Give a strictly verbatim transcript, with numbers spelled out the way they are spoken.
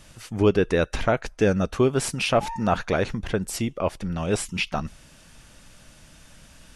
wurde der Trakt der Naturwissenschaften nach gleichem Prinzip auf dem neuesten Stand.